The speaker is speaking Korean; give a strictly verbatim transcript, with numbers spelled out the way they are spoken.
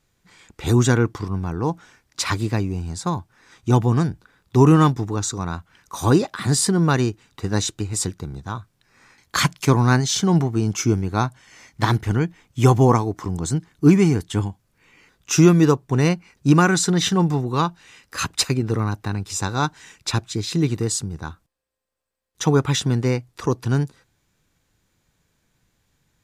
배우자를 부르는 말로 자기가 유행해서 여보는 노련한 부부가 쓰거나 거의 안 쓰는 말이 되다시피 했을 때입니다. 갓 결혼한 신혼부부인 주현미가 남편을 여보라고 부른 것은 의외였죠. 주현미 덕분에 이 말을 쓰는 신혼부부가 갑자기 늘어났다는 기사가 잡지에 실리기도 했습니다. 천구백팔십 년대 트로트는